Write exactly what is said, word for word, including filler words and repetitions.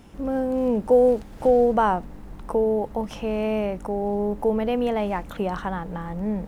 มึงกูกูแบบกูโอเคกูกูไม่ได้มีอะไรอยากเคลียร์ขนาดนั้น